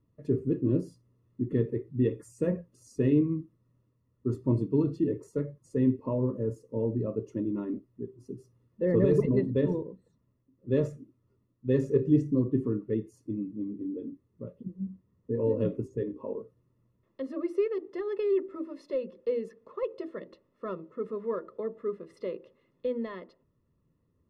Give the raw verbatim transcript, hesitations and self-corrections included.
active witness, you get the exact same responsibility, exact same power as all the other twenty-nine witnesses. There are so no witness no, there's, tools. There's, there's at least no different weights in, in, in them, right? Mm-hmm. They all have the same power. And so we see that delegated proof of stake is quite different from proof of work or proof of stake in that